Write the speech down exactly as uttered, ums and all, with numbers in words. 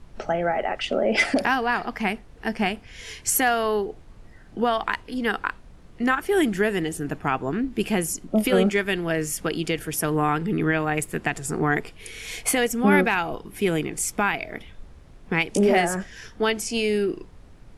playwright, actually. Oh, wow. Okay. Okay. So, well, I, you know, not feeling driven isn't the problem, because mm-hmm. feeling driven was what you did for so long, and you realized that that doesn't work. So it's more mm. about feeling inspired, right? Because yeah. once you